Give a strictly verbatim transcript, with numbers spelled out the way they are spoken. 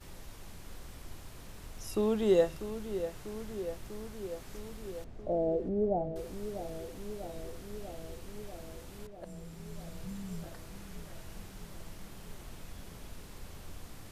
Suriye, Suriye, Suriye, Suriye, Suriye, ee, İran, İran, İran, İran, İran, İran.